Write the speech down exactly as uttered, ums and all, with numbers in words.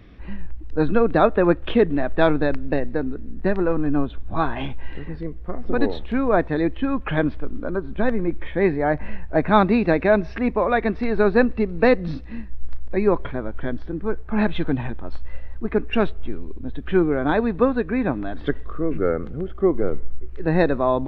There's no doubt they were kidnapped out of their bed, and the devil only knows why. It doesn't seem possible. But it's true, I tell you, true, Cranston, and it's driving me crazy. I, I can't eat, I can't sleep. All I can see is those empty beds. You're clever, Cranston. Perhaps you can help us. We can trust you, Mister Kruger and I. We both agreed on that. Mister Kruger? Who's Kruger? The head of our